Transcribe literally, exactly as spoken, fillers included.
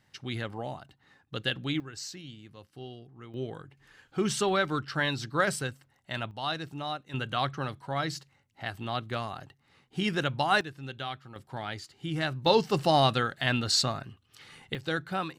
we have wrought, but that we receive a full reward. Whosoever transgresseth and abideth not in the doctrine of Christ hath not God. He that abideth in the doctrine of Christ, he hath both the Father and the Son. If there come